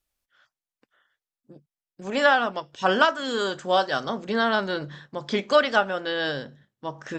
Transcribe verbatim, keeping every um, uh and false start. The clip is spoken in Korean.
우- 우리나라 막 발라드 좋아하지 않아? 우리나라는 막 길거리 가면은 막 그